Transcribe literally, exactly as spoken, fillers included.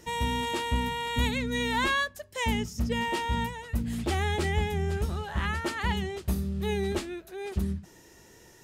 me out to pasture.